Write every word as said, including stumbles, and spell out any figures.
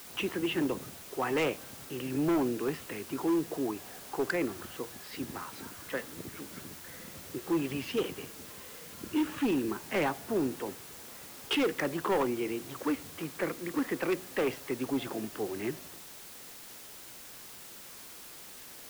Ci sta dicendo qual è il mondo estetico in cui Coca in Orso si basa, cioè in cui risiede. Il film è appunto, cerca di cogliere di, questi, di queste tre teste di cui si compone,